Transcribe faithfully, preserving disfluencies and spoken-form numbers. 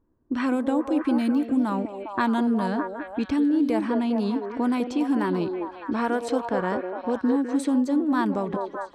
भारतआव फैफिन्नायनि उनाव आनन्दनो बिथांनि देरहानायनि गनायथि होनानै भारत सरकारआ पद्म भूषणजों मान बाउदों।